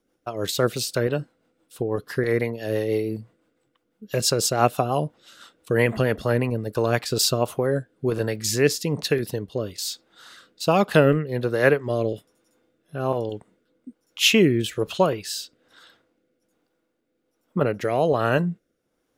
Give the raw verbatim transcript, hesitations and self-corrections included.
our surface data for creating a S S I file for implant planning in the Galaxis software with an existing tooth in place. So I'll come into the edit model, I'll choose replace. I'm going to draw a line